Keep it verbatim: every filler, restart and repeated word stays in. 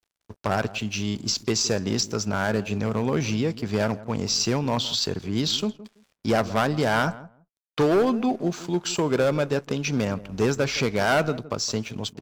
por parte de especialistas na área de neurologia que vieram conhecer o nosso serviço e avaliar todo o fluxograma de atendimento, desde a chegada do paciente no hospital,